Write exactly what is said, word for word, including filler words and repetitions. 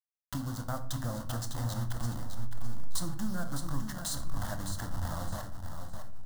He was about to go just as we came. So do not reproach us for having driven our way.